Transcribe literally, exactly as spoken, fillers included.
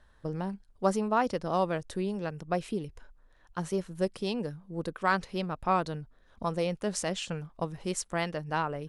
nobleman was invited over to England by Philip, as if the king would grant him a pardon on the intercession of his friend and ally,